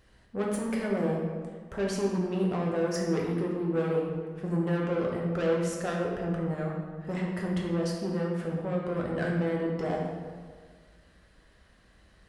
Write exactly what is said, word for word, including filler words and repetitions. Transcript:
Once in Calais, Percy would meet all those who were eagerly waiting for the noble and brave Scarlet Pimpernel, who had come to rescue them from horrible and unmerited death.